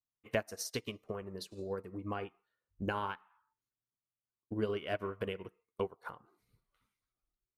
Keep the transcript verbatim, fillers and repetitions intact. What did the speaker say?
that's a sticking point in this war that we might not really ever have been able to overcome.